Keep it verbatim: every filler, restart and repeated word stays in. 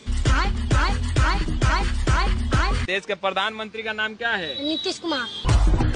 देश के प्रधानमंत्री का नाम क्या है? नीतीश कुमार।